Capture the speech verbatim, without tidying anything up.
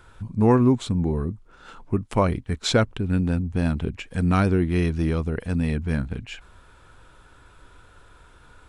nor Luxembourg would fight except at an advantage, and neither gave the other any advantage.